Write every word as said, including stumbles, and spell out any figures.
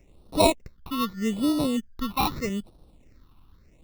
Hope was resumed in his possession